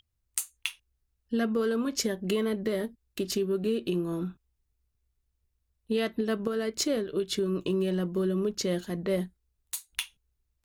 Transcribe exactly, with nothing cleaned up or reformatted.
Labolo mucek gin adek kicibogi i ngom. Yat labolo acel ocung i nge labolo mucek adek.